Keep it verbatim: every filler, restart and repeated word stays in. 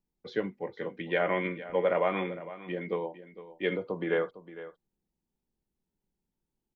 porque lo pillaron, lo grabaron, viendo, viendo estos videos, estos videos.